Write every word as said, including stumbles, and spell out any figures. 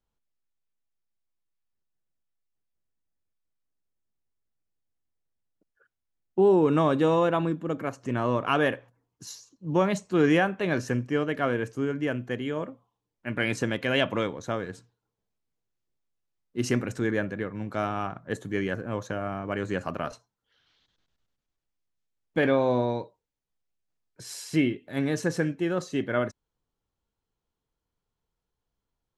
Uh, no, yo era muy procrastinador. A ver, s- buen estudiante en el sentido de que, a ver, estudio el día anterior, en plan, y se me queda y apruebo, ¿sabes? Y siempre estudio el día anterior, nunca estudié días, o sea, varios días atrás. Pero sí, en ese sentido sí, pero a ver,